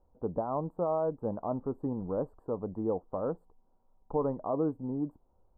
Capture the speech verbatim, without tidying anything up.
the downsides and unforeseen risks of a deal first, putting others' needs